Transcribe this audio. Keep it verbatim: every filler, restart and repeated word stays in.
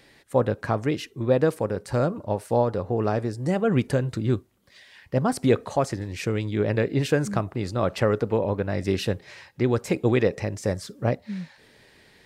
for the coverage, whether for the term or for the whole life, is never returned to you. There must be a cost in insuring you, and the insurance mm. company is not a charitable organization. They will take away that ten cents, right? Mm.